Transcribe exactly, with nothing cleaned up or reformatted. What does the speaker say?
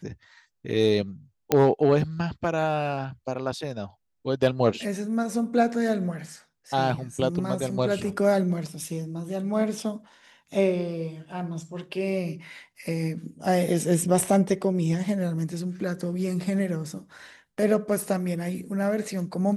parte. Eh, o, ¿O es más para, para la cena o es de almuerzo? Ese es más un plato de almuerzo. Ah, es Sí, un ese es plato más de más un almuerzo. platico de almuerzo, sí, es más de almuerzo. eh, además porque eh, a- es, es bastante comida, generalmente es un plato bien generoso, pero pues también hay una versión como